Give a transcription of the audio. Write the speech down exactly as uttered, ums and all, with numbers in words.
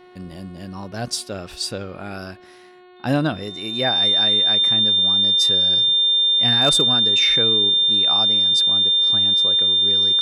and, and, and all that stuff. So uh, I don't know. It, it, yeah, I, I, I kind of wanted to, and I also wanted to show the audience, wanted to plant like a really